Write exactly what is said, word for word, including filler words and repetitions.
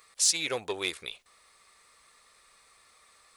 See, you don't believe me.